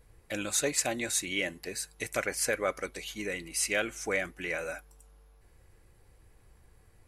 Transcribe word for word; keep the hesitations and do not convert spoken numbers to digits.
En los seis años siguientes, esta reserva protegida inicial fue ampliada.